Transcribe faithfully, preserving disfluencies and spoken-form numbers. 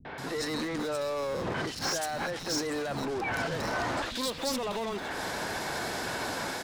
Ripeto, questa testa della botte. Sullo sfondo la volontà.